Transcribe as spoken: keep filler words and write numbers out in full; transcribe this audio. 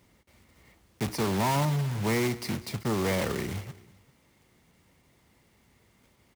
It's a long way to Tipperary.